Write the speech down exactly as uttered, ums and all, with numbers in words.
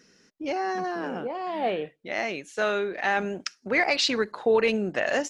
Yeah. Yay. Yay. So um, we're actually recording this